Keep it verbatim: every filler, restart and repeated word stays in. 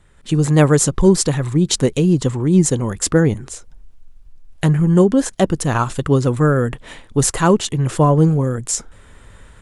She was never supposed to have reached the age of reason or experience. And her noblest epitaph, it was averred, was couched in the following words: